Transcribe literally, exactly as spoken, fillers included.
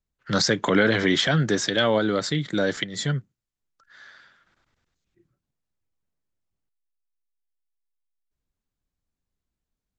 No sé, colores brillantes será o algo así, la definición.